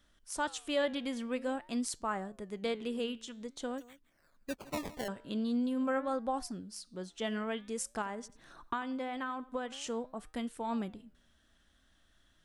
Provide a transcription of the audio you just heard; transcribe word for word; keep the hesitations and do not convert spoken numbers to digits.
Such fear did his rigor inspire that the deadly hate of the church, the in innumerable bosoms, was generally disguised under an outward show of conformity.